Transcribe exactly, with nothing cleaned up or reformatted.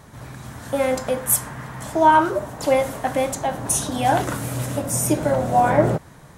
And it's plum with a bit of teal. It's super warm.